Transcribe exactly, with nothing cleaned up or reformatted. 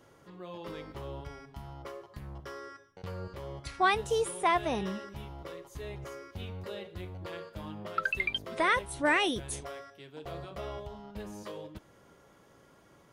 rolling home. twenty-seven. He played six, he played knick-knack on my sticks. That's right. Give a dog a bone, this old